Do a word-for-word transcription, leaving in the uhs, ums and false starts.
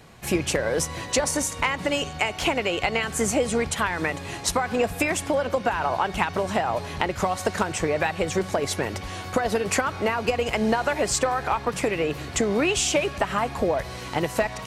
Futures. Justice Anthony Kennedy announces his retirement, sparking a fierce political battle on Capitol Hill and across the country about his replacement. President Trump now getting another historic opportunity to reshape the high court and effect